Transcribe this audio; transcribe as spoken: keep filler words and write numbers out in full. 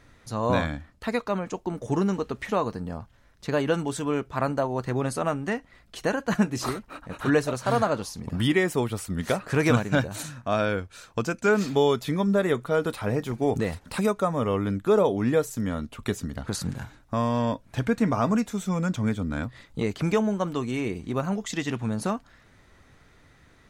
그래서 네. 타격감을 조금 고르는 것도 필요하거든요. 제가 이런 모습을 바란다고 대본에 써놨는데 기다렸다는 듯이 볼넷으로 살아나가줬습니다. 미래에서 오셨습니까? 그러게 말입니다. 아유, 어쨌든 뭐 징검다리 역할도 잘 해주고 네. 타격감을 얼른 끌어올렸으면 좋겠습니다. 그렇습니다. 어, 대표팀 마무리 투수는 정해졌나요? 예, 김경문 감독이 이번 한국 시리즈를 보면서